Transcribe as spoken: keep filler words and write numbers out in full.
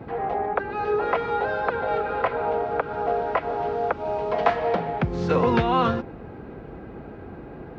So long.